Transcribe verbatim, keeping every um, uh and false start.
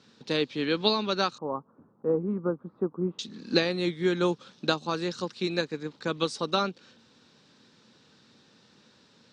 تای پێ بەڵام بەداخەوە هیچ بەرپرسێک و هیچ لایەنێک گوێ لەو داخوازەی خەڵکی نەکرد کە بە سەدان